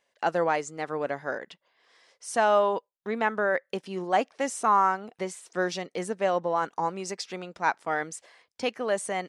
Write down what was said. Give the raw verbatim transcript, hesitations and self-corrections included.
otherwise never would have heard. So remember, if you like this song, this version is available on all music streaming platforms. Take a listen